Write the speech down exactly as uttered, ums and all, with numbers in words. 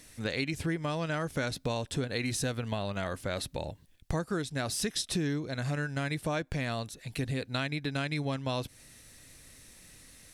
the eighty-three mile an hour fastball to an eighty-seven mile an hour fastball. Parker is now six foot two and one hundred ninety-five pounds and can hit ninety to ninety-one miles